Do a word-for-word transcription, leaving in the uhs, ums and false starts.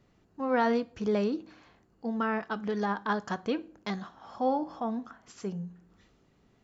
Murali Pillai, Umar Abdullah Al Khatib, and Ho Hong Sing.